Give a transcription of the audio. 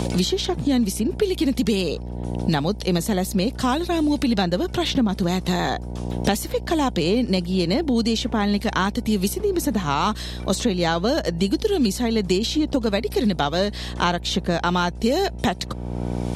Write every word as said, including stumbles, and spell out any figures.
විශේෂඥයන් විසින් පිළිගෙන තිබේ. නමුත් එම සැලැස්මේ කාලරාමුව පිළිබඳව ප්‍රශ්න මතුව ඇත. පැසිෆික් කලාපයේ නැගියෙන භූදේශපාලනික ආතතිය විසඳීම සඳහා ඔස්ට්‍රේලියාව දිගුතුර මිසයිල දේශීය තොග වැඩි කරන බව ආරක්ෂක අමාත්‍ය පැට්